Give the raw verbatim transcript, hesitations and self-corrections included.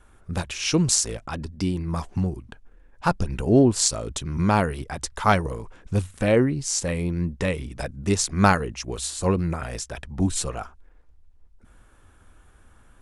that Shumse ad-Din Mahmud happened also to marry at Cairo the very same day that this marriage was solemnized at Bussorah.